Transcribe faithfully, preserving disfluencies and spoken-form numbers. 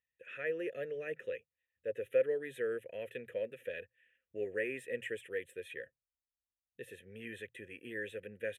highly unlikely that the Federal Reserve, often called the Fed, will raise interest rates this year. This is music to the ears of investors.